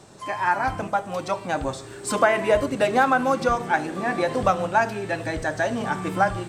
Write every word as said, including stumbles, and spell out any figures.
ke arah tempat mojoknya, bos, supaya dia tuh tidak nyaman mojok. Akhirnya dia tuh bangun lagi dan kayak Caca ini aktif lagi.